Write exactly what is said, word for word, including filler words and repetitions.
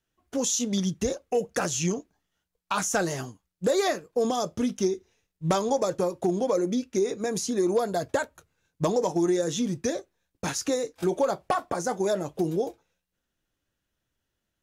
possibilité, occasion à Saléon. D'ailleurs, on m'a appris que Bango Bato Congo Balobi que même si le Rwanda attaque, Bango va réagir parce que le Congo n'a pas passé à Congo.